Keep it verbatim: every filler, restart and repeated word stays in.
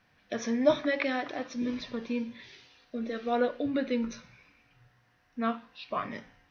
Also noch mehr Geld als in Münzpartien und er wolle unbedingt nach Spanien.